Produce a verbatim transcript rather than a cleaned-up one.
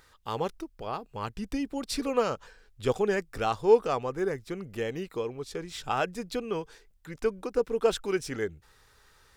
আমার তো পা মাটিতেই পড়ছিল না যখন এক গ্রাহক আমাদের একজন জ্ঞানী কর্মচারীর সাহায্যের জন্য কৃতজ্ঞতা প্রকাশ করেছিলেন।